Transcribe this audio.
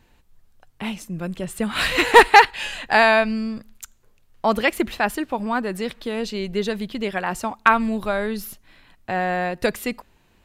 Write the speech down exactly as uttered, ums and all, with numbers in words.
Hey, c'est une bonne question. euh, on dirait que c'est plus facile pour moi de dire que j'ai déjà vécu des relations amoureuses euh, toxiques